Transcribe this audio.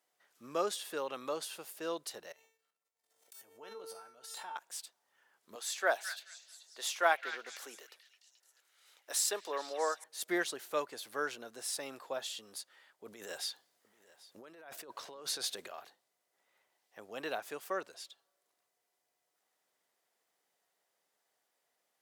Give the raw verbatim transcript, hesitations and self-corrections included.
most filled and most fulfilled today? And when was I most taxed, most stressed, distracted, or depleted? A simpler, more spiritually focused version of the same questions would be this. When did I feel closest to God? And when did I feel furthest?